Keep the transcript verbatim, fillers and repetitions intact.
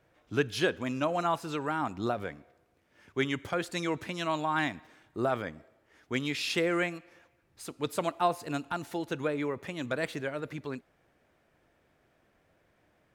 Legit, when no one else is around, loving. When you're posting your opinion online, loving. When you're sharing with someone else in an unfiltered way your opinion, but actually there are other people in